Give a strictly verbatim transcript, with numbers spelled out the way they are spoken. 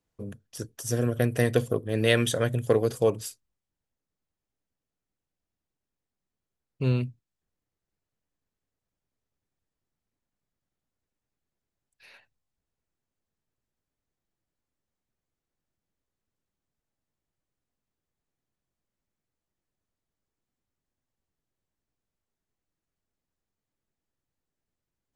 ت- تسافر مكان تاني تخرج، لأن هي مش أماكن خروجات خالص. مم.